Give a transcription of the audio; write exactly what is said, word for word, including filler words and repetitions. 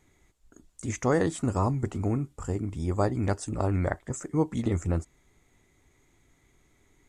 Die steuerlichen Rahmenbedingungen prägen die jeweiligen nationalen Märkte für Immobilienfinanzierung.